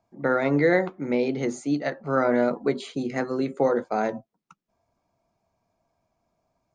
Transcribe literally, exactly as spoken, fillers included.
Berengar made his seat at Verona, which he heavily fortified.